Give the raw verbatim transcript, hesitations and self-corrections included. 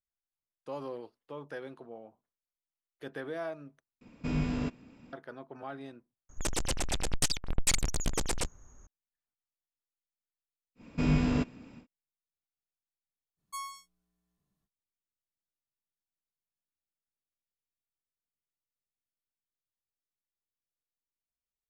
todo, todo te ven como, que te vean marca, ¿no? Como alguien,